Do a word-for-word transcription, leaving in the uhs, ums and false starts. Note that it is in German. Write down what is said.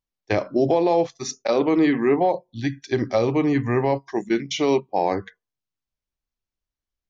Der Oberlauf des Albany River liegt im Albany River Provincial Park.